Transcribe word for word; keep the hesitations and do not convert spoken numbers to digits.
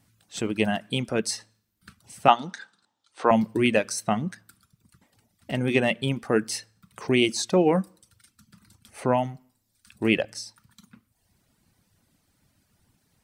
So we're gonna input thunk from Redux thunk, and we're gonna import create store from Redux.